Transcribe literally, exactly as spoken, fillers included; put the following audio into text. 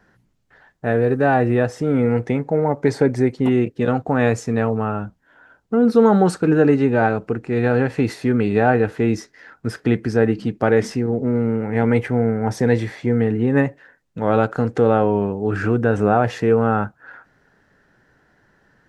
É verdade. E assim, não tem como uma pessoa dizer que, que não conhece, né, uma, pelo menos uma música ali da Lady Gaga, porque já, já fez filme já, já fez uns clipes ali que parece um, realmente um- uma cena de filme ali, né? Igual ela cantou lá o, o Judas lá, eu achei uma,